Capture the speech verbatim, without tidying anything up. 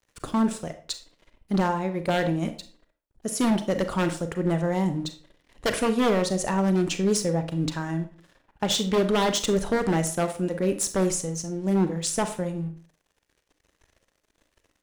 of conflict, and I, regarding it, assumed that the conflict would never end, that for years, as Alan and Teresa reckoned time, I should be obliged to withhold myself from the great spaces and linger, suffering.